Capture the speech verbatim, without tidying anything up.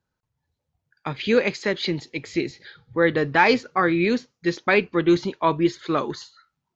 A few exceptions exist where the dyes are used despite producing obvious flaws.